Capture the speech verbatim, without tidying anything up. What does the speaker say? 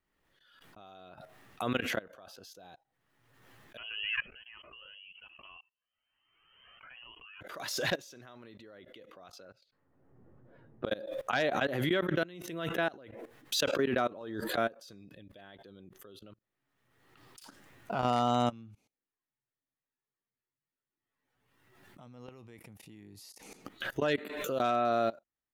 Uh, I'm going to try to process that. Process and how many deer I get processed. But I, I have you ever done anything like that? Like separated out all your cuts and, and bagged them and frozen them? Um, I'm a little bit confused. Like, uh,